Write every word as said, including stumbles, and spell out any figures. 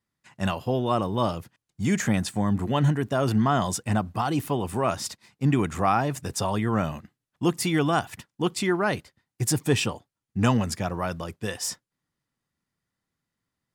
and a whole lot of love, you transformed one hundred thousand miles and a body full of rust into a drive that's all your own. Look to your left. Look to your right. It's official. No one's got a ride like this.